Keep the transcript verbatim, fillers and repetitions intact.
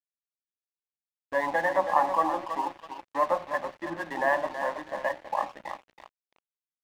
The Internet of Uncontrolled Things brought us the denial of service attack once again.